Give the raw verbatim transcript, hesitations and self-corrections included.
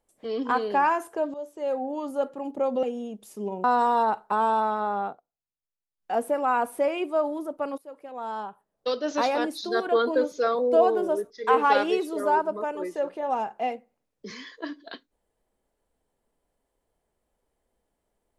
A Uhum. casca você usa para um problema Y. A, a, a, sei lá, a seiva usa para não sei o que lá. Todas as Aí a partes da mistura planta com são todas as, a utilizáveis raiz para usava alguma para não sei o coisa. que lá. É.